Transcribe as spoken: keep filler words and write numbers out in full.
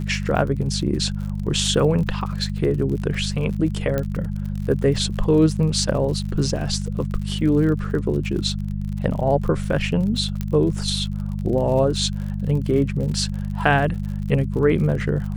extravagancies were so intoxicated with their saintly character that they supposed themselves possessed of peculiar privileges, and all professions, oaths, laws, and engagements had, in a great measure,